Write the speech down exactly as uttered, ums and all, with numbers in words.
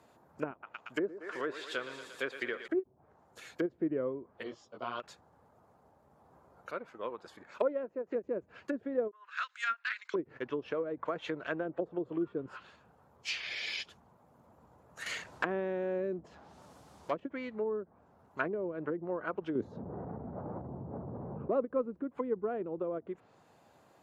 Now, this question, this video, this video is about, I kind of forgot what this video, oh yes, yes, yes, yes, this video will help you out technically. It will show a question and then possible solutions. And why should we eat more mango and drink more apple juice? Well, because it's good for your brain, although I keep